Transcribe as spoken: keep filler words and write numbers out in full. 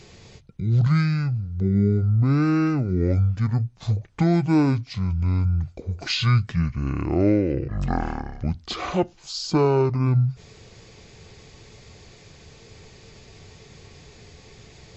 우리 몸의 원기를 북돋아주는 곡식이래요. 뭐 찹쌀은